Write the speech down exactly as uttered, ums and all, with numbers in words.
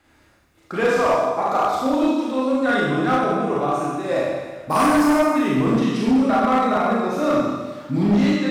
그래서 아까 소득주도 성장이 뭐냐고 물어봤을 때 많은 사람들이 뭔지 질문 안 하는 것은 문재인